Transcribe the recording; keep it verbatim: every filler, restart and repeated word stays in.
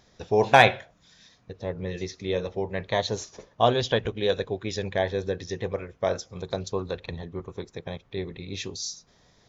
the fortnight. The third method is clear the fortnight caches. Always try to clear the cookies and caches, that is a temporary files from the console that can help you to fix the connectivity issues.